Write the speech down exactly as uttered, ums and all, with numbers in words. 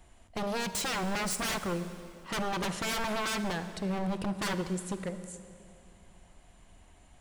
And he too, most likely, had another fan of the magna to whom he confided his secrets.